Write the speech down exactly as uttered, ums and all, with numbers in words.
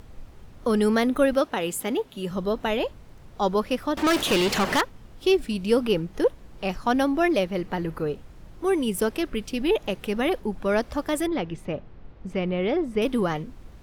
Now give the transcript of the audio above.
অনুমান কৰিব পাৰিছানে কি হ'ব পাৰে? অৱশেষত মই খেলি থকা সেই ভিডিঅ' গেমটোত এশ নম্বৰ লেভেল পালোগৈ। মোৰ নিজকে পৃথিৱীৰ একেবাৰে ওপৰত থকা যেন লাগিছে। General Z one.